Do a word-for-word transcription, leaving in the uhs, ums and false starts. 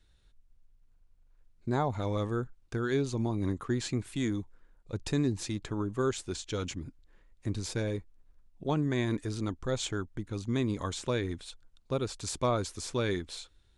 Now, however, there is among an increasing few a tendency to reverse this judgment, and to say, one man is an oppressor because many are slaves. Let us despise the slaves.